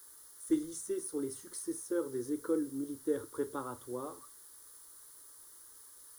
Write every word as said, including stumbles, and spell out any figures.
Ces lycées sont les successeurs des écoles militaires préparatoires.